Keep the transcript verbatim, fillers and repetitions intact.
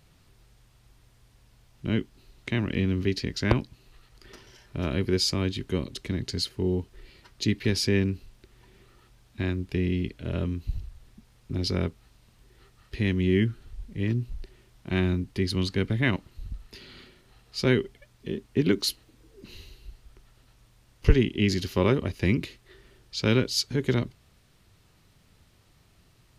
Nope. Camera in and V T X out. Uh, over this side you've got connectors for G P S in, and the um, there's a P M U in, and these ones go back out. So it, it looks pretty easy to follow, I think. So let's hook it up